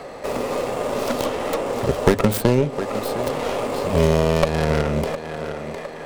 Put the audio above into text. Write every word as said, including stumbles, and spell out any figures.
the frequency, frequency. and